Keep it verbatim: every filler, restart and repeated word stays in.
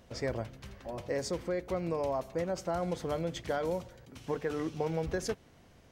la sierra. Oh. Eso fue cuando apenas estábamos hablando en Chicago, porque monté ese